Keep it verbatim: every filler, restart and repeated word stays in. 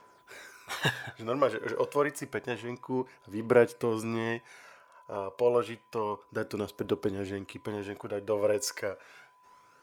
že normálne, že, že otvoriť si peňaženku, vybrať to z nej, a položiť to, dať to naspäť do peňaženky, peňaženku dať do vrecka.